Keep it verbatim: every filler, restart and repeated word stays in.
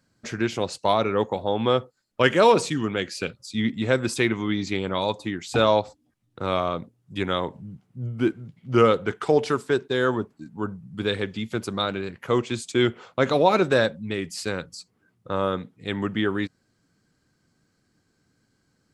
traditional spot at Oklahoma, like L S U would make sense. You you have the state of Louisiana all to yourself. Um, you know, the the the culture fit there with where they have defensive minded coaches too. Like a lot of that made sense, um, and would be a reason.